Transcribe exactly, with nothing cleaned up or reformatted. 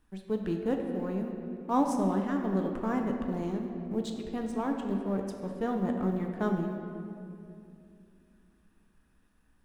would be good for you. Also, I have a little private plan, which depends largely for its fulfillment on your coming.